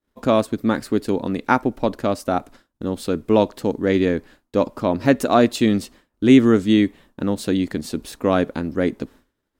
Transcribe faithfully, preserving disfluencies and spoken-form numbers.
Podcast with Max Whittle on the Apple Podcast app and also blog talk radio dot com. Head to iTunes, leave a review, and also you can subscribe and rate the